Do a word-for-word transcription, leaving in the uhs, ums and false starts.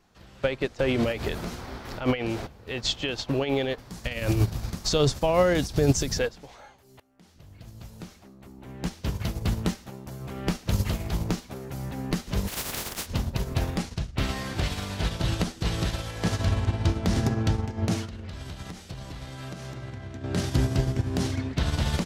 Fake it till you make it. I mean, it's just winging it, and so as far it's been successful.